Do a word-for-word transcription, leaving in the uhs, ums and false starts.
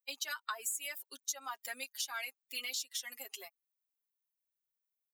पुणेच्या I C F उच्च माध्यमीक शाळेत तिणें शिक्षण घेतलें.